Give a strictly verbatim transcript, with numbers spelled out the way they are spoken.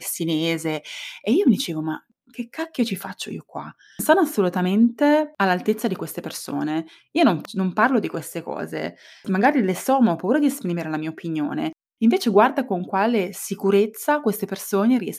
palestinese e io mi dicevo: "Ma che cacchio ci faccio io qua?" Sono assolutamente all'altezza di queste persone. Io non non parlo di queste cose. Magari le so, ma ho paura di esprimere la mia opinione. Invece guarda con quale sicurezza queste persone ries